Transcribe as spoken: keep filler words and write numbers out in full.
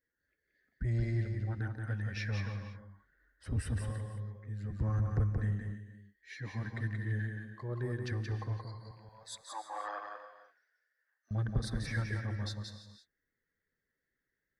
पीर मदद अली शाह ससुराल की जुबान बंदी शोहर के लिए काले जादू का खास अमल। मनपसंद शादी का मसला।